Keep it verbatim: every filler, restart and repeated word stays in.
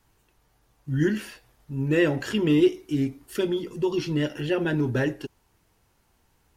Wulf naît en Crimée et famille d'origine germano-balte.